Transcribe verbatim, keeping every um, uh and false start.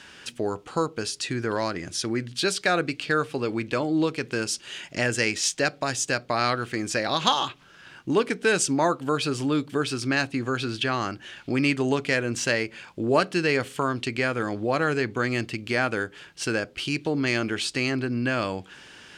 for a purpose to their audience. So we just got to be careful that we don't look at this as a step-by-step biography and say, aha, look at this, Mark versus Luke versus Matthew versus John. We need to look at it and say, what do they affirm together and what are they bringing together so that people may understand and know